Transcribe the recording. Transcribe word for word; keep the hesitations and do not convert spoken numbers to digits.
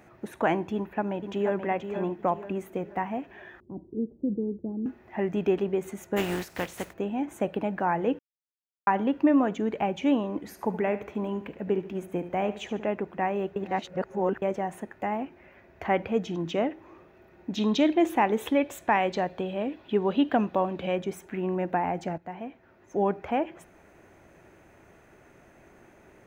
उसको anti inflammatory और blood thinning properties देता है। आप एक से दो ग्राम हल्दी डेली बेसिस पर यूज़ कर सकते हैं। सेकेंड है गार्लिक। गार्लिक में मौजूद एजुइन उसको ब्लड थिनिंग एबिलिटीज़ देता है। एक छोटा टुकड़ा एक गिलास तक घोल किया जा सकता है। थर्ड है जिंजर। जिंजर में सैलिसिलेट्स पाए जाते हैं, ये वही कंपाउंड है जो एस्पिरिन में पाया जाता है। फोर्थ है